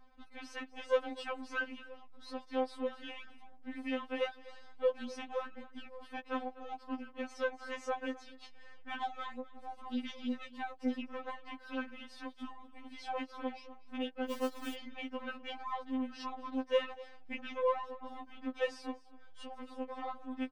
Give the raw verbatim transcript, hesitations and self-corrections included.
Puisque ces aventures vous arrivent, vous sortez en soirée, vous buvez un verre, lors de ces boîtes, vous faites la rencontre de personnes très sympathiques. Le lendemain, vous vous réveillez avec un terrible mal de crâne et surtout une vision étrange. Vous n'êtes pas dans votre lit, mais dans la baignoire d'une chambre d'hôtel, une baignoire remplie de glaçons. Sur votre bras, vous